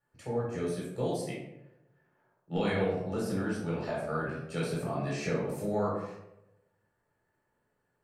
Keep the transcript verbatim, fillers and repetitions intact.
toward Joseph Goldstein. Loyal listeners will have heard Joseph on this show before.